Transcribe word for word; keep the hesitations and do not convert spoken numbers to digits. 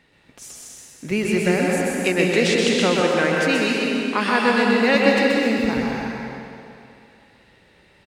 These events, in addition to COVID nineteen, are having a negative impact